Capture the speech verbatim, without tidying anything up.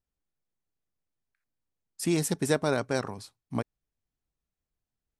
Sí, es especial para perros.